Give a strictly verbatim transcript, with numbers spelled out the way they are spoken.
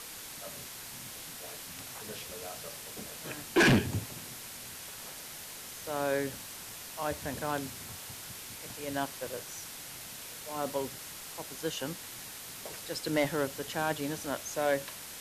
So I think I'm happy enough that it's a viable proposition. It's just a matter of the charging, isn't it? So